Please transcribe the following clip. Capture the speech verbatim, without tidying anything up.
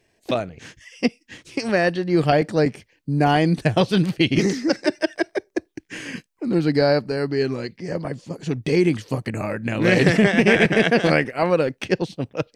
funny. Imagine you hike like nine thousand feet. And there's a guy up there being like, yeah, my fuck, so dating's fucking hard now, lady. Like, I'm going to kill somebody.